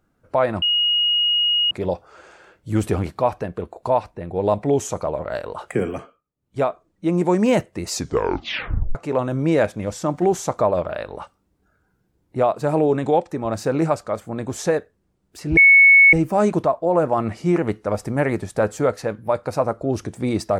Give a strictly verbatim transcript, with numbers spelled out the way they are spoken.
paino kilo just johonkin kaksi pilkku kaksi, kun ollaan plussakaloreilla. Kyllä. Ja jengi voi miettiä sitä. Kiloinen mies, niin jos se on plussakaloreilla ja se haluaa niin kuin optimoida sen lihaskasvun, niin kuin se sille ei vaikuta olevan hirvittävästi merkitystä, että syöksee vaikka sata kuusikymmentäviisi tai